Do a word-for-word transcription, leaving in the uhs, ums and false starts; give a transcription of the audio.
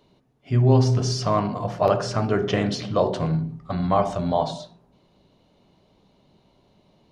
He was the son of Alexander James Lawton and Martha Moss.